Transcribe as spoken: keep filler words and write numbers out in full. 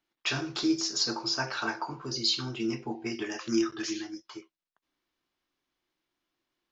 John Keats se consacre à la composition d'une épopée de l'avenir de l'humanité.